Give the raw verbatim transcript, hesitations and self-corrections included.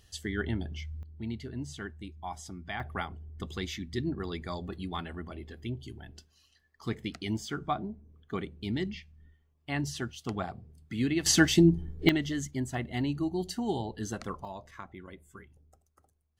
for your image. We need to insert the awesome background, the place you didn't really go, but you want everybody to think you went. Click the Insert button, go to Image, and search the web. Beauty of searching images inside any Google tool is that they're all copyright free.